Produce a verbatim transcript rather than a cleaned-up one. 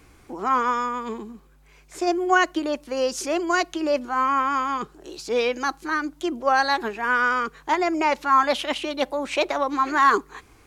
Vent, c'est moi qui l'ai fait, c'est moi qui les vends, et c'est ma femme qui boit l'argent. Allez, menez, le chercher des couchettes à vos mamans.